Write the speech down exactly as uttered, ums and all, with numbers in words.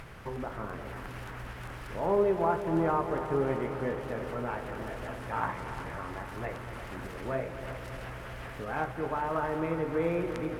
behind. Only watching the opportunity, Christian, when I can let that guy down that lake into the way. So after a while I made a great big